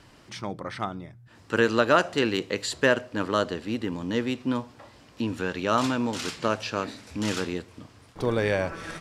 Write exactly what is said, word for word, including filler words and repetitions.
vprašanje. Predlagatelji ekspertne vlade vidimo nevidno in verjamemo v ta čas neverjetno. Tole je